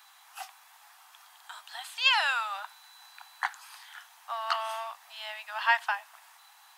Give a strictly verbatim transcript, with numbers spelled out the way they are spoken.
Oh, bless you. Oh, yeah, we go. High five.